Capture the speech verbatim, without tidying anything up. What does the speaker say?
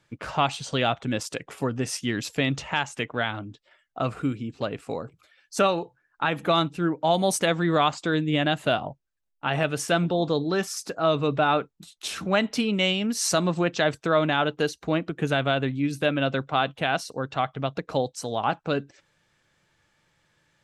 cautiously optimistic for this year's fantastic round of who he play for. So I've gone through almost every roster in the N F L. I have assembled a list of about twenty names, some of which I've thrown out at this point because I've either used them in other podcasts or talked about the Colts a lot. But